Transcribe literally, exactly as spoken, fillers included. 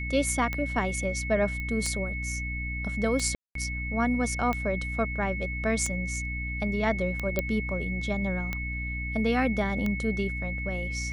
These sacrifices were of two sorts. Of those sorts, one was offered for private persons, and the other for the people in general, and they are done in two different ways.